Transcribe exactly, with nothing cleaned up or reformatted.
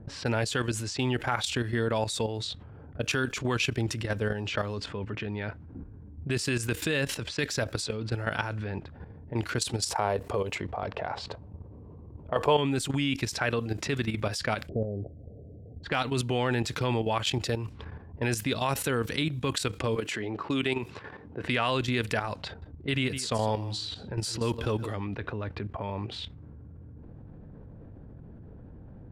and I serve as the senior pastor here at All Souls, a church worshiping together in Charlottesville, Virginia. This is the fifth of six episodes in our Advent and Christmastide poetry podcast. Our poem this week is titled Nativity by Scott Cairn. Scott was born in Tacoma, Washington, and is the author of eight books of poetry, including The Theology of Doubt, Idiot, Idiot Psalms, Psalms, and Slow Pilgrim, the collected poems.